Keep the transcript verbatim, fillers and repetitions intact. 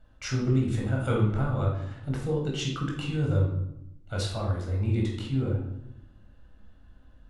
true belief in her own power, and thought that she could cure them, as far as they needed to cure.